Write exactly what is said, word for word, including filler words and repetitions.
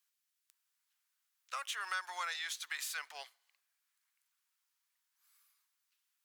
Don't you remember when it used to be simple?